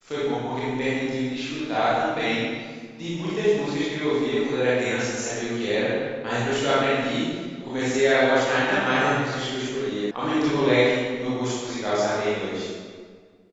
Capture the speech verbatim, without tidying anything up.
Foi bom porque me permitiu desfrutar também de muitas músicas que eu ouvia quando era criança, não sabia o que era, mas depois que eu aprendi, comecei a gostar ainda mais das músicas que eu escolhia. Aumentou o leque do meu gosto musical, sabe, hoje.